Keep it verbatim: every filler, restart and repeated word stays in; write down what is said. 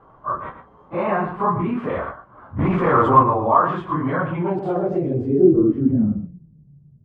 And from BeFair. BeFair is one of the largest premier human service agencies in Berkshire County.